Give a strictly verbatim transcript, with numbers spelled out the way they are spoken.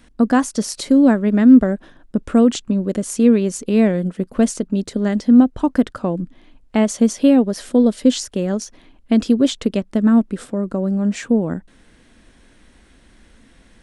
Augustus, too, I remember, approached me with a serious air and requested me to lend him a pocket comb, as his hair was full of fish scales, and he wished to get them out before going on shore.